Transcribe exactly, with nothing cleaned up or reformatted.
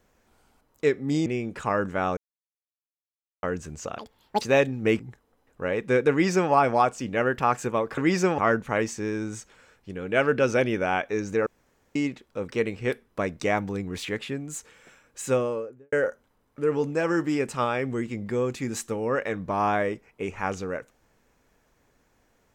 it meaning card value cards inside, which then make right the the reason why WotC never talks about the reason card prices, you know, never does any of that is they're afraid of getting hit by gambling restrictions. So there there will never be a time where you can go to the store and buy a Hazoret